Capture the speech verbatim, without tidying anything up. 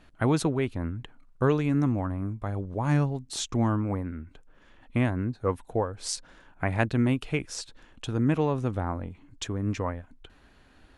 I was awakened early in the morning by a wild storm wind, and, of course, I had to make haste to the middle of the valley to enjoy it.